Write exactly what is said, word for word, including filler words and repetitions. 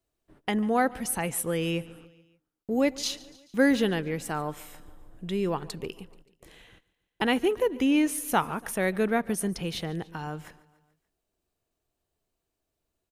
And more precisely, which version of yourself do you want to be? And I think that these socks are a good representation of